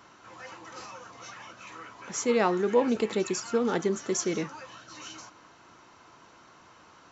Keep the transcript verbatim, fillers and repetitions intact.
сериал любовники третий сезон одиннадцатая серия